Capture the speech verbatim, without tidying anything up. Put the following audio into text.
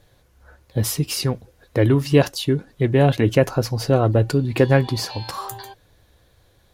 La section La Louvière-Thieu héberge les quatre ascenseurs à bateau du canal du Centre.